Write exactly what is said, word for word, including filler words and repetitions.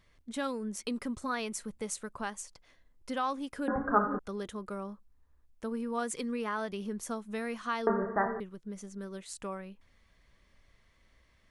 Jones, in compliance with this request, did all he could to comfort the little girl, though he was in reality himself very highly affected with Missus Miller's story.